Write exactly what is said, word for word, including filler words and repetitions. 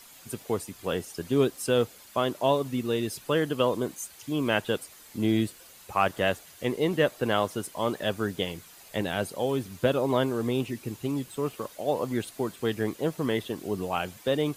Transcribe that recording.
it's of course the place to do it. So find all of the latest player developments, team matchups, news, podcasts, and in-depth analysis on every game. And as always, BetOnline remains your continued source for all of your sports wagering information with live betting,